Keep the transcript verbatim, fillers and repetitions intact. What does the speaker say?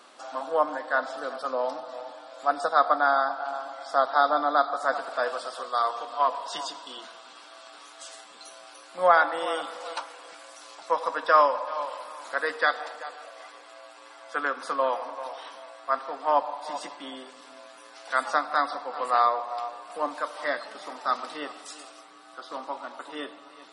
มาร่วมในการเฉลิมฉลองวันสถาปนาสาธารณรัฐประชาธิปไตยประชาชนลาวครบรอบสี่สิบปีเมื่อวานนี้พวกข้าพเจ้าก็ได้จัดเฉลิมฉลองวันครบรอบสี่สิบปีการสร้างตั้งสปปลาวร่วมกับแขกกระทรวงต่างประเทศกระทรวงป้องกันประเทศ